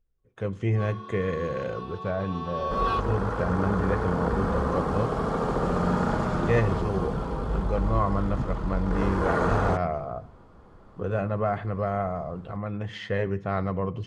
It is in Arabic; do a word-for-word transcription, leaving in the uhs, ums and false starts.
كان في هناك آه، بتاع ال- آه، الشغل بتاع المندي ده كان موجود أجرناه. كان جاهز هو. أجرناه وعملنا فراخ مندي، وبعدها بدأنا بقى احنا بقى عملنا الشاي بتاعنا برضو.